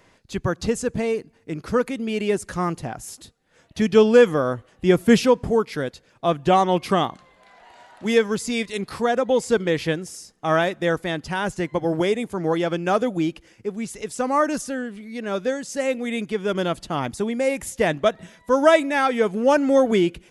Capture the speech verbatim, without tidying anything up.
to participate in Crooked Media's contest to deliver the official portrait of Donald Trump. We have received incredible submissions, all right? They're fantastic, but we're waiting for more. You have another week. If we, if some artists are, you know, they're saying we didn't give them enough time, so we may extend. But for right now, you have one more week.